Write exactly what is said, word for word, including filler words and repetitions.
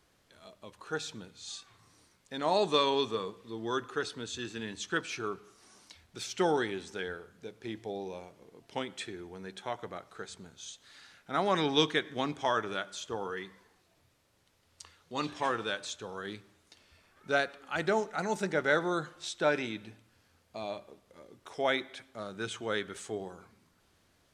of Christmas. And although the, the word Christmas isn't in Scripture, the story is there that people uh, point to when they talk about Christmas. And I want to look at one part of that story, one part of that story that I don't, I don't think I've ever studied uh, quite uh, this way before.